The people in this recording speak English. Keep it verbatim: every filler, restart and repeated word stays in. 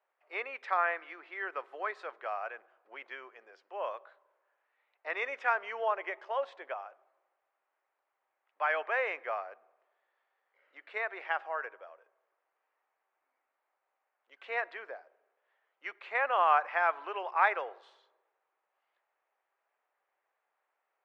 Anytime you hear the voice of God, and we do in this book, and anytime you want to get close to God by obeying God, you can't be half-hearted about it. You can't do that. You cannot have little idols